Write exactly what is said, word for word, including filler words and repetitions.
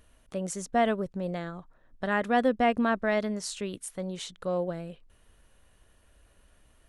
Things is better with me now, but I'd rather beg my bread in the streets than you should go away.